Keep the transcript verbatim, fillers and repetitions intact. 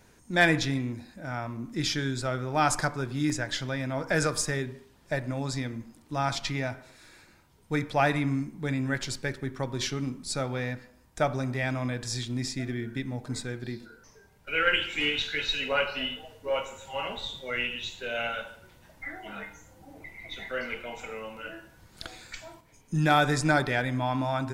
managing um, issues over the last couple of years, actually, and as I've said ad nauseum, last year we played him when in retrospect we probably shouldn't, so we're doubling down on our decision this year to be a bit more conservative. Are there any fears, Chris, that he won't be right for finals, or are you just uh, you know, supremely confident on that? No, there's no doubt in my mind